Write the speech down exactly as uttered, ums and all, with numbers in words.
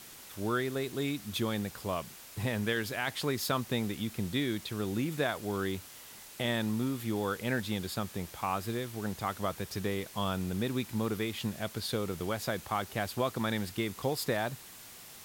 worry lately, join the club. And there's actually something that you can do to relieve that worry and move your energy into something positive. We're going to talk about that today on the Midweek Motivation episode of the Westside Podcast. Welcome. My name is Gabe Kolstad.